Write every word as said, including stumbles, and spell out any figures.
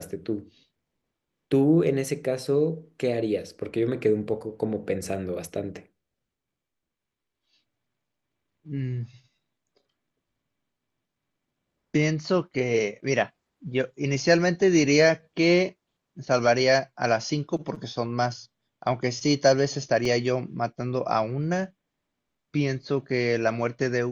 tú. Tú, en ese caso, ¿qué harías? Porque yo me quedé un poco como pensando bastante. Mm, pienso que, mira, yo inicialmente diría que salvaría a las cinco porque son más, aunque sí, tal vez estaría yo matando a una. Pienso que la muerte de